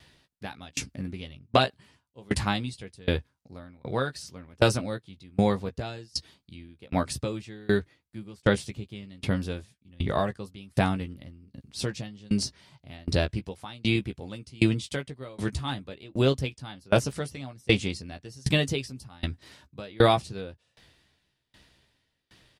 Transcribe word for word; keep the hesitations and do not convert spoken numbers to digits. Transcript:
that much in the beginning. But over time, you start to learn what works, learn what doesn't work. You do more of what does. You get more exposure. Google starts to kick in in terms of you know your articles being found in, in search engines, and uh, people find you, people link to you, and you start to grow over time. But it will take time. So that's the first thing I want to say, Jason, that this is going to take some time, but you're off to the